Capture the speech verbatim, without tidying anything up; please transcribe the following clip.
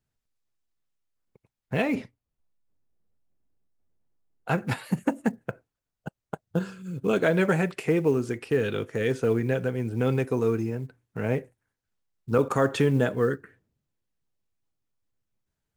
Hey. I Look, I never had cable as a kid, okay? So we know that means no Nickelodeon, right? No Cartoon Network.